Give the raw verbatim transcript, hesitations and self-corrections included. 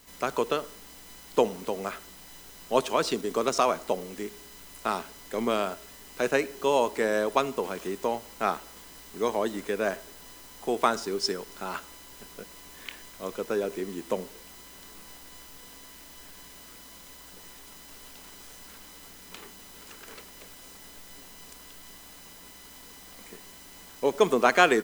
大家覺得凍唔凍啊？我坐喺前邊覺得稍微凍啲啊，咁啊睇睇嗰個嘅溫度係幾多啊？如果可以嘅咧，高翻少少啊，我覺得有點兒凍。好，今同大家嚟